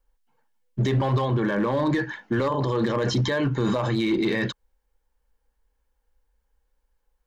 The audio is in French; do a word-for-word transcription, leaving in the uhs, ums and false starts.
Dépendant de la langue, l'ordre grammatical peut varier et être